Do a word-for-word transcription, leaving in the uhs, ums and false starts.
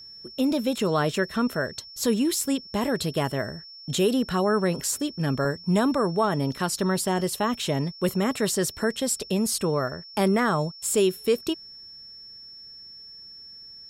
Individualize your comfort so you sleep better together. J D Power ranks Sleep Number number one in customer satisfaction with mattresses purchased in-store. And now, save fifty...